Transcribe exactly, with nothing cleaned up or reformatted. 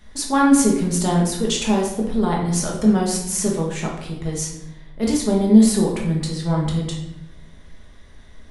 One circumstance which tries the politeness of the most civil shopkeepers. It is when an assortment is wanted.